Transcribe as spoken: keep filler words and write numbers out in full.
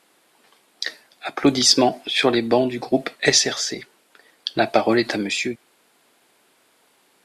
(Applaudissements sur les bancs du groupe S R C.) La parole est à Monsieur